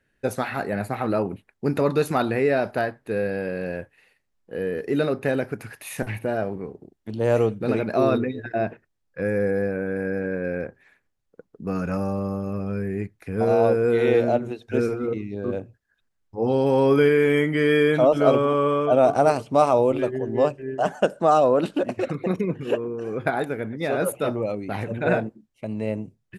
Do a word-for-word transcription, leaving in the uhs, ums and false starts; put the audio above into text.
اسمعها يعني، اسمعها من الاول، وانت برضو اسمع اللي هي بتاعت آه، آه، ايه اللي انا قلتها لك كنت كنت سمعتها و- اللي هي اللي انا غني اه اللي رودريجو. هي آه، برايك اه اوكي، الفيس بريسلي. آه، falling in خلاص ارجوك، انا انا love هسمعها واقول لك والله. with انا هسمعها واقول لك. عايز اغنيها يا صوتك اسطى، حلو قوي، بحبها. فنان فنان.